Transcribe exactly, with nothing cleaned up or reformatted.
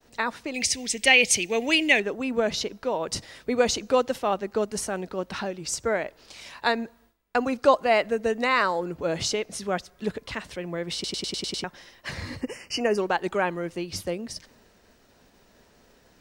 our feelings towards a deity? Well, we know that we worship God. We worship God the Father, God the Son, and God the Holy Spirit. Um, and we've got there the, the noun worship. This is where I look at Catherine, wherever she, she, she, she, she, she knows all about the grammar of these things.